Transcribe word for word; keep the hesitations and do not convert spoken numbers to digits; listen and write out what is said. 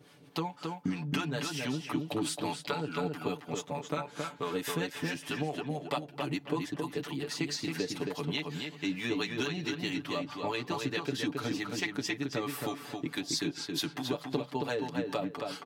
une donation que Constantin, l'empereur Constantin, aurait faite justement au pape de l'époque, c'était au quatrième siècle, Sylvestre Ier, et lui aurait donné des territoires. En réalité, on s'est aperçu au quinzième siècle que c'était un faux, et que ce, ce pouvoir temporel du pape